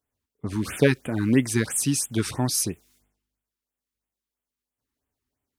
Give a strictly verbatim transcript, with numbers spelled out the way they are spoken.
Vous faites un exercice de français.